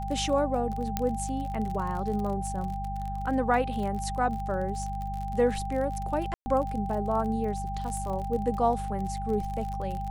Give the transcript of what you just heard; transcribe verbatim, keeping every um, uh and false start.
The shore road was woodsy and wild and lonesome. On the right hand, scrub firs, their spirits quite unbroken by long years of tussle with the gulf winds, grew thickly.